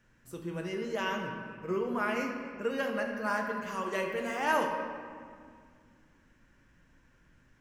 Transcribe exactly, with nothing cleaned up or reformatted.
สุพิมพ์นี้หรือยังรู้ไหมเรื่องนั้นกลายเป็นข่าวใหญ่ไปแล้ว